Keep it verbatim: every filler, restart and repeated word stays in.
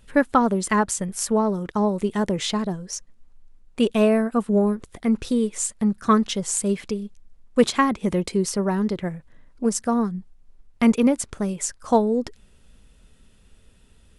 Her father's absence swallowed all the other shadows. The air of warmth and peace and conscious safety, which had hitherto surrounded her, was gone, and in its place cold